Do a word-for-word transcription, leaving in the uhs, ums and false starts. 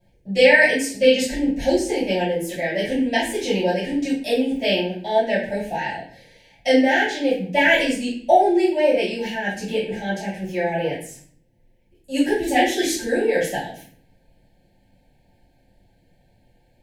They're, it's, they just couldn't post anything on Instagram. They couldn't message anyone. They couldn't do anything on their profile. Imagine if that is the only way that you have to get in contact with your audience. You could potentially screw yourself.